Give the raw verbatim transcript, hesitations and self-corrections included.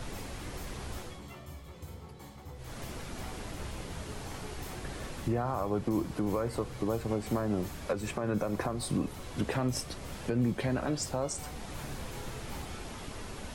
Ja, aber du, du weißt doch, du weißt doch, was ich meine. Also ich meine, dann kannst du, du kannst, wenn du keine Angst hast,